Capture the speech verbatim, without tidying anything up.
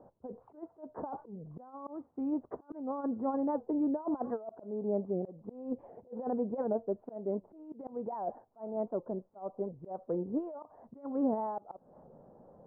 Patricia Cuffy Jones, she's coming on, joining us. And you know my girl, comedian Gina G, is going to be giving us the trending tea. Then we got financial consultant Jeffrey Hill. Then we have a